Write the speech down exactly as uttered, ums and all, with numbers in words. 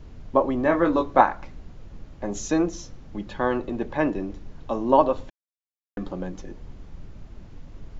But we never look back, and since we turned independent, a lot of things were implemented.